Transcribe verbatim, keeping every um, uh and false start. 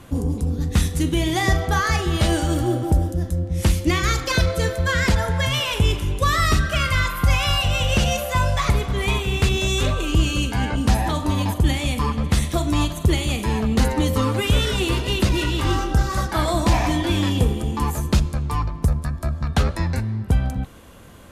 To be loved by you. Now I got to find a way. What can I say? Somebody please help me explain. Help me explain this misery. Oh, please.